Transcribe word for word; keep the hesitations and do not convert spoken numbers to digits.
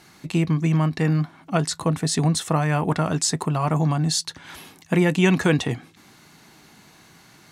geben, wie man denn als konfessionsfreier oder als säkularer Humanist reagieren könnte.